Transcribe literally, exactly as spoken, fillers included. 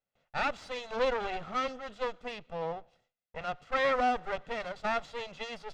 I've seen literally hundreds of people in a prayer of repentance. I've seen Jesus